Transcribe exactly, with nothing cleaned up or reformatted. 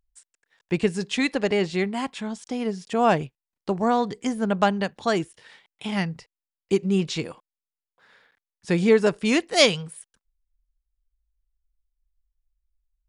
Because the truth of it is, your natural state is joy. The world is an abundant place and it needs you. So here's a few things